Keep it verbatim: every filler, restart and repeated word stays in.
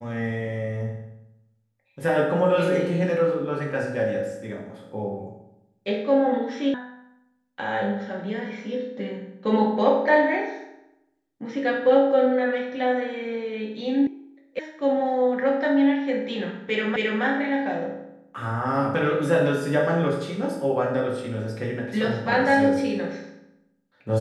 Eh, o sea, ¿cómo los, en qué Eh, géneros los encasillarías, digamos? O, es como música, ay, no sabría decirte, como pop tal vez, música pop con una mezcla de indie, es como rock también argentino, pero, pero más relajado. ah, pero, o sea, ¿los, se llaman los chinos o banda los chinos? Es que hay una que son muy Los vándalos parecidas. chinos.